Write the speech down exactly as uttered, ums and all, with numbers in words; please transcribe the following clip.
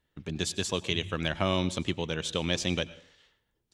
been dis dislocated from their homes, some people that are still missing. But